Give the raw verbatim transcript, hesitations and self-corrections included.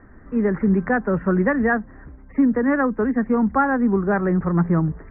y del sindicato Solidaridad sin tener autorización para divulgar la información.